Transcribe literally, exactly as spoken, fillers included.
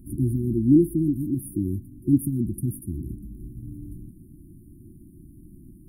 to provide a uniform atmosphere inside the test chamber.